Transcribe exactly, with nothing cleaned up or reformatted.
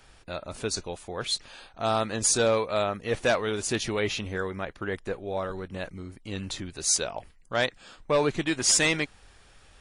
a physical force. Um, and so um, if that were the situation here, we might predict that water would net move into the cell, right? Well, we could do the same